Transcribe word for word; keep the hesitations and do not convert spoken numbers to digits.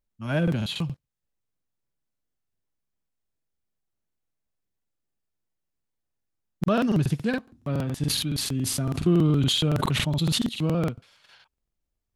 Ouais, bien sûr. Ouais, non, mais c'est clair. Euh, c'est ce- c'est- c'est un peu ce à quoi je pense aussi, tu vois.